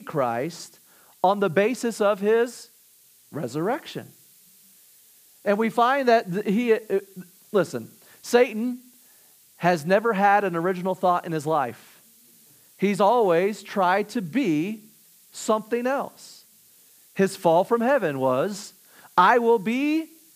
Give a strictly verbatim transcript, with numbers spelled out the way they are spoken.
Christ on the basis of his resurrection. And we find that he, listen, Satan has never had an original thought in his life. He's always tried to be something else. His fall from heaven was, I will be